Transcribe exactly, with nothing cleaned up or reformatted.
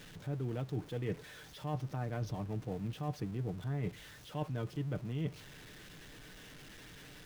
ถ้าดูแล้วถูกจริตชอบสไตล์การสอนของผมชอบสิ่งที่ผมให้ชอบแนวคิดแบบนี้